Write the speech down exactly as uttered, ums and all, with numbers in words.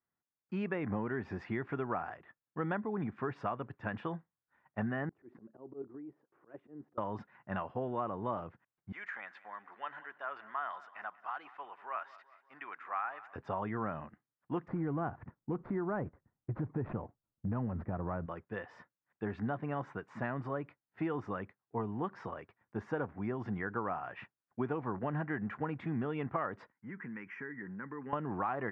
eBay Motors is here for the ride. Remember when you first saw the potential? And then, through some elbow grease, fresh installs, and a whole lot of love, you transformed one hundred thousand miles and a body full of rust into a drive that's all your own. Look to your left. Look to your right. It's official. No one's got a ride like this. There's nothing else that sounds like, feels like, or looks like the set of wheels in your garage. With over one hundred twenty-two million parts, you can make sure your number one ride or